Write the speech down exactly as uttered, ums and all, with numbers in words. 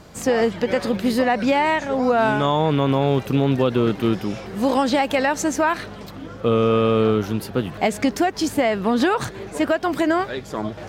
C'est peut-être plus de la bière ou euh... Non, non, non, tout le monde boit de, de, de tout. Vous rangez à quelle heure ce soir ? Euh, je ne sais pas du tout. Est-ce que toi tu sais ? Bonjour, c'est quoi ton prénom ? Alexandre.